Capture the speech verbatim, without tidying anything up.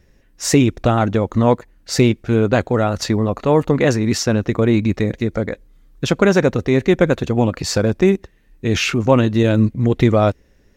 szép tárgyaknak, szép dekorációnak tartunk, ezért is szeretik a régi térképeket. És akkor ezeket a térképeket, hogyha valaki szereti, és van egy ilyen motivált